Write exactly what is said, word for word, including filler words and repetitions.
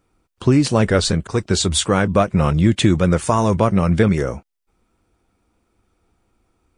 Please like us and click the subscribe button on YouTube and the follow button on Vimeo.